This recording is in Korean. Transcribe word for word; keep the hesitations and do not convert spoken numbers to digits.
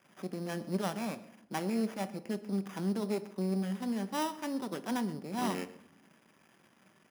일년 일월에 말레이시아 대표팀 감독의 부임을 하면서 한국을 떠났는데요. 네.